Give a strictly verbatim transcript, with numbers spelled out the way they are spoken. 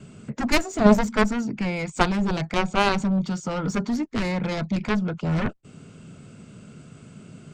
¿Tú qué haces en esos casos que sales de la casa, hace mucho sol? O sea, ¿tú sí te reaplicas bloqueador?